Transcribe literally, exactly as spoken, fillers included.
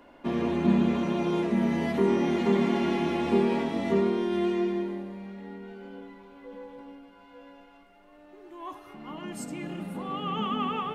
Doch als dir